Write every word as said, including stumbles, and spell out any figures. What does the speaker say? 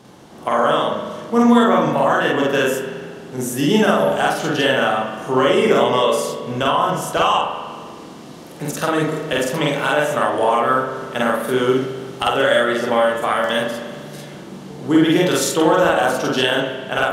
our own. When we're bombarded with this xenoestrogen uh, parade almost non-stop, it's coming, it's coming at us in our water and our food, other areas of our environment. We begin to store that estrogen, and